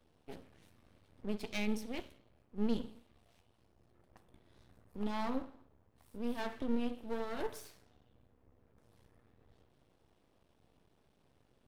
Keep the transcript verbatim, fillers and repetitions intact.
which ends with me. Now we have to make words